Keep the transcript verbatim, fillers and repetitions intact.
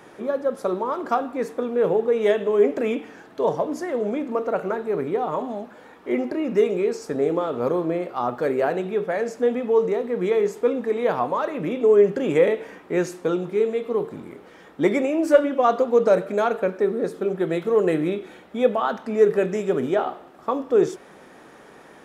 या जब सलमान खान की इस फिल्म में हो गई है नो एंट्री, तो हमसे उम्मीद मत रखना कि भैया हम एंट्री देंगे सिनेमा घरों में आकर। यानी कि फैंस ने भी बोल दिया कि भैया इस फिल्म के लिए हमारी भी नो एंट्री है इस फिल्म के मेकरों के लिए। लेकिन इन सभी बातों को दरकिनार करते हुए इस फिल्म के मेकरों ने भी ये बात क्लियर कर दी कि भैया हम तो इस